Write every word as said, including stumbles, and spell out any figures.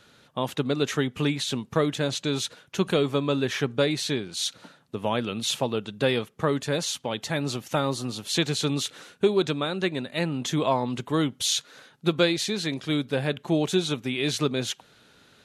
after military police and protesters took over militia bases. The violence followed a day of protests by tens of thousands of citizens who were demanding an end to armed groups. The bases include the headquarters of the Islamist